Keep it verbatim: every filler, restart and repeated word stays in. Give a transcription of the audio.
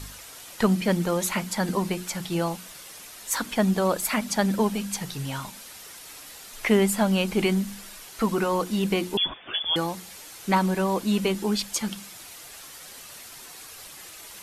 동편도 사천오백 척이요 서편도 사천오백 척이며 그 성의 들은 북으로 이백오십 척이요 남으로 이백오십 척